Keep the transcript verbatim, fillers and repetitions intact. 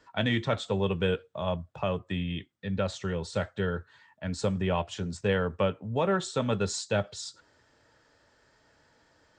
I know you touched a little bit about the industrial sector and some of the options there, but what are some of the steps